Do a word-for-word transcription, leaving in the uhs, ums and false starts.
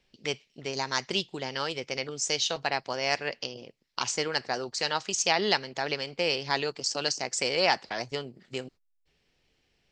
de, de la matrícula, ¿no? Y de tener un sello para poder eh, hacer una traducción oficial, lamentablemente es algo que solo se accede a través de un, de un